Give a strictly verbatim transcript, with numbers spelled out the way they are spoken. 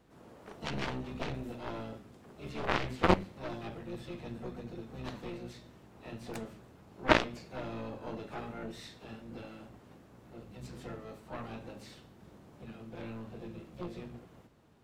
And then you can, uh, if you want to start uh, MapReduce, you can hook into the cleanup phases and sort of write uh, all the counters and uh, in some sort of a format that's, you know, better than what Hadoop gives you.